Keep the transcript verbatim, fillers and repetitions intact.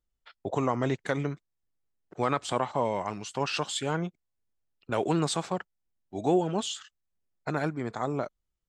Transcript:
وكله عمال يتكلم. وانا بصراحه على المستوى الشخصي يعني، لو قلنا سفر وجوه مصر، انا قلبي متعلق